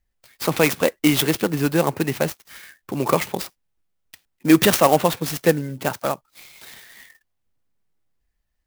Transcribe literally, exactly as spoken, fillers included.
sans faire exprès, et je respire des odeurs un peu néfastes pour mon corps, je pense. Mais au pire, ça renforce mon système immunitaire, c'est pas grave.